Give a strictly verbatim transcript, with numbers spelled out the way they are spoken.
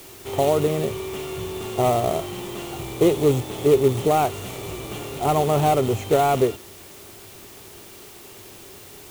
part in it. Uh, it was it was like, I don't know how to describe it.